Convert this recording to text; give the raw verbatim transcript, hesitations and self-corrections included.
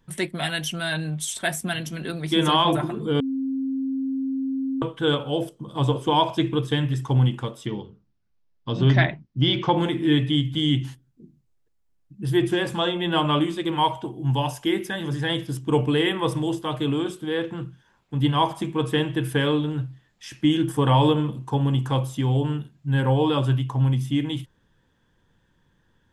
Konfliktmanagement, Stressmanagement, irgendwelche solchen Genau, Sachen. äh, äh, oft, also zu achtzig Prozent ist Kommunikation. Also Okay. wie kommuni äh, die, die, es wird zuerst mal irgendwie eine Analyse gemacht, um was geht es eigentlich, was ist eigentlich das Problem, was muss da gelöst werden. Und in achtzig Prozent der Fällen spielt vor allem Kommunikation eine Rolle. Also die kommunizieren nicht